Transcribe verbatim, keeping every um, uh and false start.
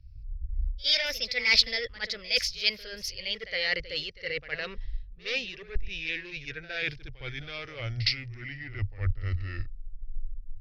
Eros international மற்றும் next gen films இணைந்து தயாரித்த இத்திரைப்படம் மே இருபத்தி ஏழு இரண்டாயிரத்து பதினாறு அன்று வெளியிடப்பட்டது.